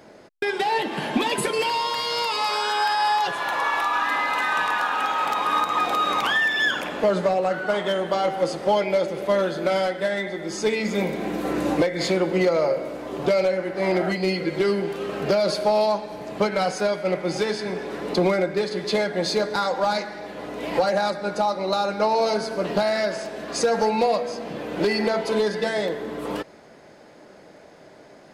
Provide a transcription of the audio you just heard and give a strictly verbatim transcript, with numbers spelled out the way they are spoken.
Make some noise! First of all, I'd like to thank everybody for supporting us the first nine games of the season, making sure that we uh done everything that we need to do thus far, putting ourselves in a position to win a district championship outright. White House been talking a lot of noise for the past several months leading up to this game.